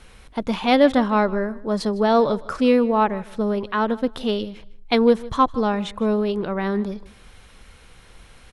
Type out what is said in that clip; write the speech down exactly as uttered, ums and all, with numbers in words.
At the head of the harbor was a well of clear water flowing out of a cave, and with poplars growing around it.